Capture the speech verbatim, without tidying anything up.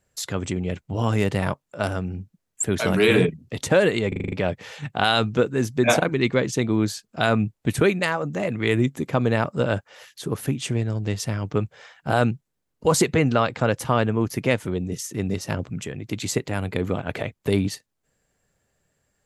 Discover Junior had wired out. Um, feels oh, like really? an eternity ago. Um, but there's been yeah. so many great singles um, between now and then, really, that coming out that are sort of featuring on this album. Um, what's it been like, kind of tying them all together in this in this album journey? Did you sit down and go, right, okay, these?